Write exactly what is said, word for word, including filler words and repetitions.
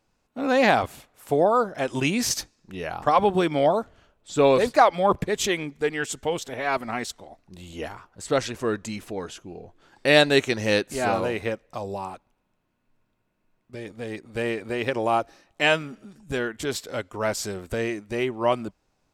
What do they have? Four at least? Yeah. Probably more. So They've if, got more pitching than you're supposed to have in high school. Yeah, especially for a D four school. And they can hit. Yeah, so. they hit a lot. They they they they hit a lot. And they're just aggressive. They they run the